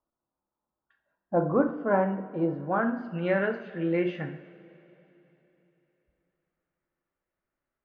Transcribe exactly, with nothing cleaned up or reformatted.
A good friend is one's nearest relation.